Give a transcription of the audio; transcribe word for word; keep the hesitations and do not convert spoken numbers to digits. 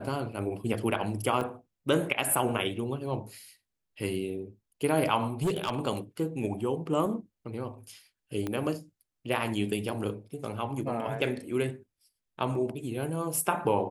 đó là nguồn thu nhập thụ động cho đến cả sau này luôn á, hiểu không? Thì cái đó thì ông thiết là ông cần một cái nguồn vốn lớn, ông hiểu không? Thì nó mới ra nhiều tiền cho ông được. Chứ còn không, dù con bỏ trăm triệu đi, ông mua cái gì đó nó stable,